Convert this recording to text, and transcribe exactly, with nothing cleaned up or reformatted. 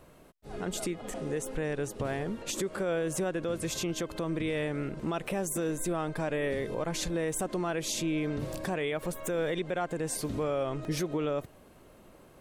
Am citit despre războaie. Știu că ziua de douăzeci și cinci octombrie marchează ziua în care orașele Satu Mare și Carei au fost eliberate de sub jugul